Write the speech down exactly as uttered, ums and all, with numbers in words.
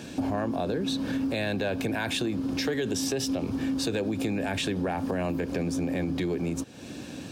harm others and uh, can actually trigger the system so that we can actually wrap around victims and, and do what needs.